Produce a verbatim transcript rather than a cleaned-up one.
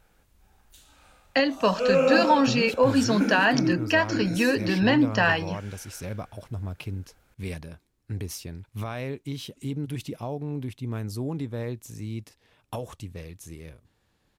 Elle porte deux rangées horizontales de quatre yeux de même taille. Dass ich selber auch noch mal Kind werde, ein bisschen, weil ich eben durch die Augen, durch die mein Sohn die Welt sieht, auch die Welt sehe.